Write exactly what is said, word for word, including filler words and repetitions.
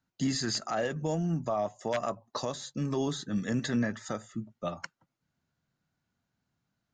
Dieses Album war vorab kostenlos im Internet verfügbar.